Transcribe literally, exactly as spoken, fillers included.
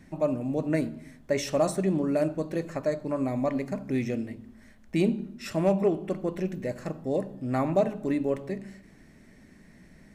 বা নম্বর নেই, তাই সরাসরি মূল্যায়নপত্রের খাতায় কোনো নাম্বার লেখার প্রয়োজন নেই। তিন, সমগ্র উত্তরপত্রটি দেখার পর নাম্বারের পরিবর্তে